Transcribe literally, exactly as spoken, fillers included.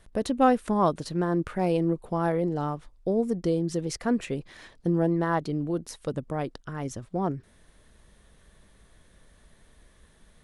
Better by far that a man pray and require in love all the dames of his country, than run mad in woods for the bright eyes of one.